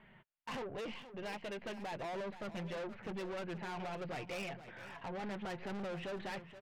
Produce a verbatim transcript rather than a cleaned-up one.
I wish that I could have took back all those fucking jokes, because it was a time where I was like, damn, I wonder if like some of those jokes I